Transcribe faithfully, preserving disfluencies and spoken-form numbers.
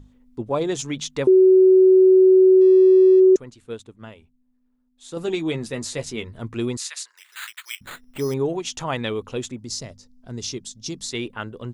The whalers reached Devon twenty-first of May. Southerly winds then set in and blew incessantly, during all which time they were closely beset, and the ships Gypsy and Un